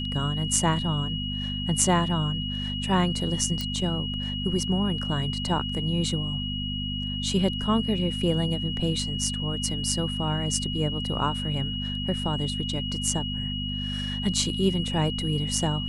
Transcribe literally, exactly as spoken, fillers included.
gone and sat on, and sat on, trying to listen to Job, who was more inclined to talk than usual. She had conquered her feeling of impatience towards him so far as to be able to offer him her father's rejected supper, and she even tried to eat herself.